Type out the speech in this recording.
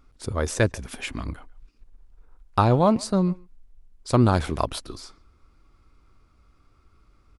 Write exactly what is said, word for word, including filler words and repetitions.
So I said to the fishmonger, I want some, some nice lobsters.